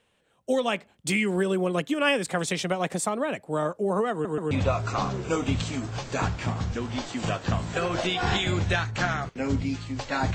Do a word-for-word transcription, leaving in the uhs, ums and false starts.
Or like, do you really want, like you and I had this conversation about like Hassan Reddick or, or whoever. No D Q dot com. No D Q dot com. No D Q dot com. No D Q dot com. No D Q dot com.